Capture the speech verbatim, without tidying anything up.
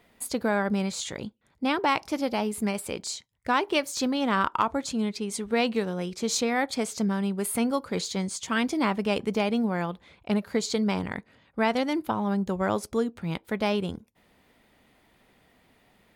to grow our ministry. Now back to today's message. God gives Jimmy and I opportunities regularly to share our testimony with single Christians trying to navigate the dating world in a Christian manner, rather than following the world's blueprint for dating.